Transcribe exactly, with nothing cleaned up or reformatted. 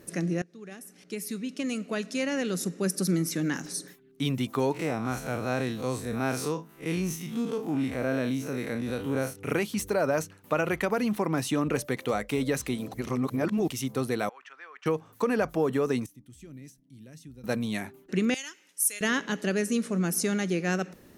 candidaturas que se ubiquen en cualquiera de los supuestos mencionados. Indicó que a más tardar el dos de marzo, el instituto publicará la lista de candidaturas registradas para recabar información respecto a aquellas que incurren en los requisitos de la ocho de ocho con el apoyo de instituciones y la ciudadanía. Primera será a través de información allegada